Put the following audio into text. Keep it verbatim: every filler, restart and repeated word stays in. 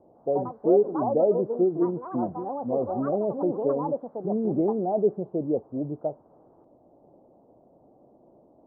pode ser e deve ser demitido. Nós não aceitamos que ninguém na Defensoria Pública